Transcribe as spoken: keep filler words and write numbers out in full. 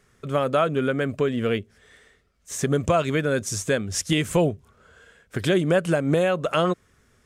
Notre vendeur ne l'a même pas livré. C'est même pas arrivé dans notre système, ce qui est faux. Fait que là, ils mettent la merde entre